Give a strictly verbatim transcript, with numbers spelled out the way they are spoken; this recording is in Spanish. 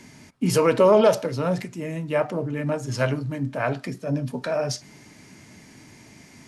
Y sobre todo las personas que tienen ya problemas de salud mental, que están enfocadas